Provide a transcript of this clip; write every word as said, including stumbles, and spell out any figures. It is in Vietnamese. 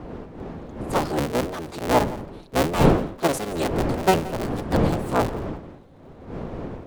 Sau hơn bốn năm thành lập, đến nay Hội Doanh nghiệp Thương binh và Người khuyết tật Hải Phòng